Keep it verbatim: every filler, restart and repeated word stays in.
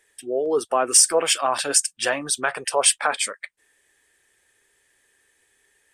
wall is by the Scottish artist James Mackintosh Patrick.